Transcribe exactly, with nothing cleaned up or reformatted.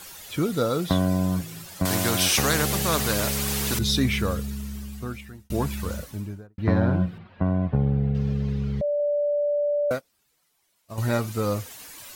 two of those, and go straight up above that to the C sharp, third string, fourth fret, and do that again. I'll have the